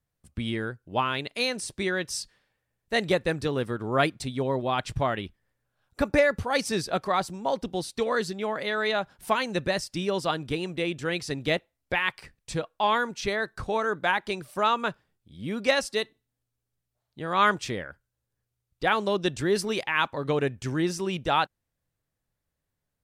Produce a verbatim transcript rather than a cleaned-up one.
beer, wine, and spirits, then get them delivered right to your watch party. Compare prices across multiple stores in your area, find the best deals on game day drinks, and get back to armchair quarterbacking from, you guessed it, your armchair. Download the Drizzly app or go to drizzly dot com.